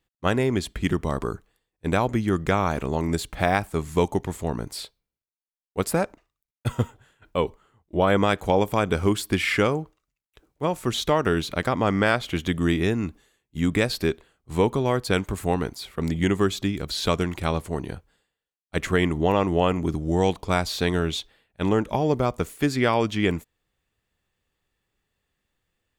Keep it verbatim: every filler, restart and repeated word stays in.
My name is Peter Barber, and I'll be your guide along this path of vocal performance. What's that? Oh, why am I qualified to host this show? Well, for starters, I got my master's degree in, you guessed it, vocal arts and performance from the University of Southern California. I trained one-on-one with world-class singers and learned all about the physiology and